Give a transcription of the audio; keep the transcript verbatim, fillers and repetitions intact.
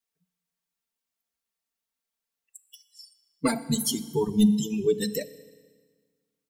បាទនេះជាព័ត៌មានទីមួយដែល